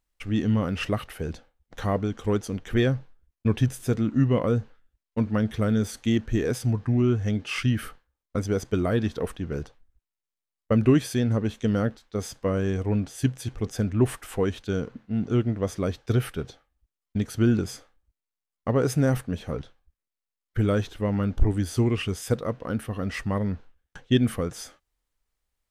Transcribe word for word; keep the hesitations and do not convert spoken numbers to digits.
wie immer ein Schlachtfeld. Kabel kreuz und quer, Notizzettel überall und mein kleines G P S-Modul hängt schief, als wäre es beleidigt auf die Welt. Beim Durchsehen habe ich gemerkt, dass bei rund siebzig Prozent Luftfeuchte irgendwas leicht driftet. Nichts Wildes. Aber es nervt mich halt. Vielleicht war mein provisorisches Setup einfach ein Schmarren. Jedenfalls